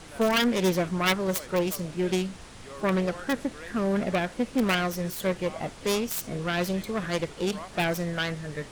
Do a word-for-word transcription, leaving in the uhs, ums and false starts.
Form, it is of marvelous grace and beauty, forming a perfect cone about fifty miles in circuit at base and rising to a height of eight thousand nine hundred